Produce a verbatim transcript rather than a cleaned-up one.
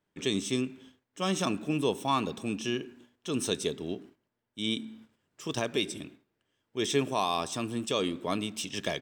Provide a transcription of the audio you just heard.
振兴专项工作方案的通知政策解读。一、出台背景：为深化乡村教育管理体制改